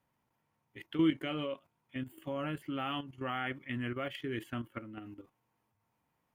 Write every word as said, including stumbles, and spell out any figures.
Está ubicado en Forest Lawn Drive en el Valle de San Fernando.